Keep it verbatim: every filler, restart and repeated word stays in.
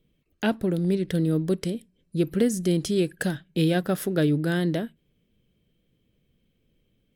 Apollo Milton Obote ye pulezidenti yekka eyakafuga Uganda